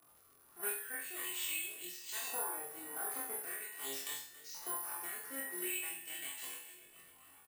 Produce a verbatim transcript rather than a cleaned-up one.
The crucial issue is temporarily local identities as physical cognitive identity.